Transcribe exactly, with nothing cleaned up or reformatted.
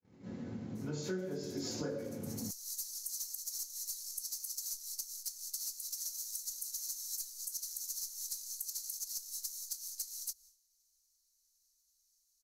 The surface is slipping.